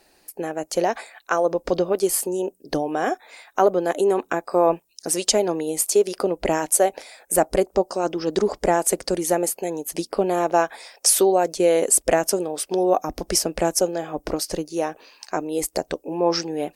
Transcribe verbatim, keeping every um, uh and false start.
zamestnávateľa alebo po dohode s ním doma alebo na inom ako zvyčajnom mieste výkonu práce za predpokladu, že druh práce, ktorý zamestnanec vykonáva v súlade s pracovnou zmluvou a popisom pracovného prostredia a miesta to umožňuje.